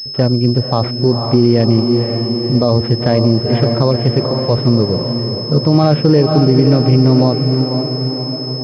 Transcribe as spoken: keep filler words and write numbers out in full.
আমি কিন্তু ফাস্টফুড, বিরিয়ানি বা হচ্ছে চাইনিজ এসব খাবার খেতে খুব পছন্দ করি। তো তোমার আসলে এরকম বিভিন্ন ভিন্ন মত